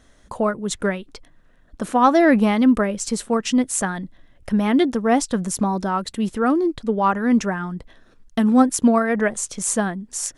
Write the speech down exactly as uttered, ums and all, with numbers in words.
court was great. The father again embraced his fortunate son, commanded the rest of the small dogs to be thrown into the water and drowned, and once more addressed his sons.